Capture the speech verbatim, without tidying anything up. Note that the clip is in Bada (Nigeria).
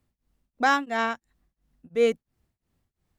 bangga bet